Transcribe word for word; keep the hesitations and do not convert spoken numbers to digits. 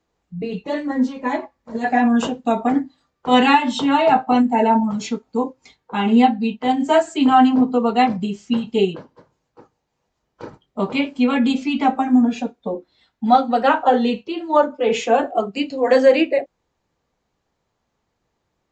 Batten म्हणजे काय, त्याला काय म्हणू शकतो आपण, पराजय आपण त्याला म्हणू शकतो. आणि या बीटनचा सिनॉनिम होतो बघा डिफीटेड. ओके, किंवा डिफीट आपण म्हणू शकतो. मग बघा अ लिटिल मोर प्रेशर, अगदी थोडं जरी